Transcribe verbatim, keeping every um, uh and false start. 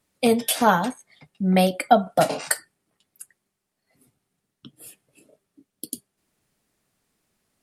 In cloth, make a book.